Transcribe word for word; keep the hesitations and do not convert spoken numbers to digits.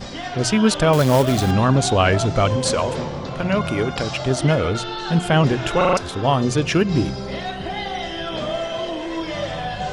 As he was telling all these enormous lies about himself, Pinocchio touched his nose and found it twice as long as it should be.